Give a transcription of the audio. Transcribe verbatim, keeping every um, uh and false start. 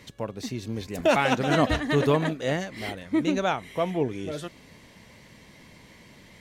esport de sis més llampants. No, tothom, eh? Vale. Vinga, va, quan vulguis.